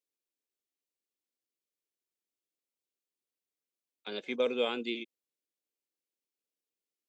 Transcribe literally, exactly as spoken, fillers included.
أنا في برضه عندي